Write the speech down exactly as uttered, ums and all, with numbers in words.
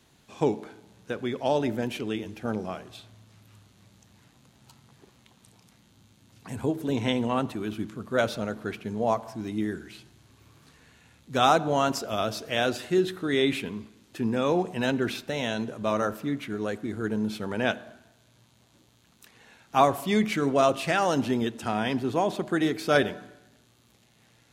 hope that we all eventually internalize and hopefully hang on to as we progress on our Christian walk through the years. God wants us, as his creation, to know and understand about our future, like we heard in the sermonette. Our future, while challenging at times, is also pretty exciting.